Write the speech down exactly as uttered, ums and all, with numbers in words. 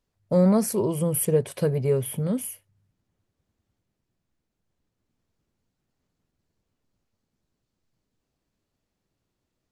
Onu nasıl uzun süre tutabiliyorsunuz?